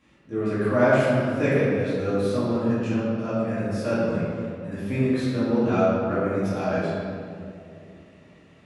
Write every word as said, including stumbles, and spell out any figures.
There was a crash from the thicket as though someone had jumped up at it suddenly, and the phoenix stumbled out, rubbing its eyes.